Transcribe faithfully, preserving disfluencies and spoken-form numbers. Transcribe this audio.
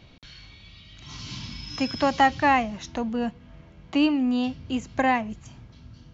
ты кто такая чтобы ты мне исправить